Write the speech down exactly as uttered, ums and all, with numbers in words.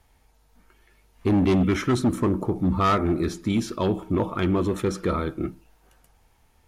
In den Beschlüssen von Kopenhagen ist dies auch noch einmal so festgehalten.